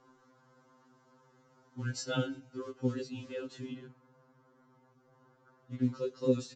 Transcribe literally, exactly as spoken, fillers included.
When it's done, the report is emailed to you. You can click close.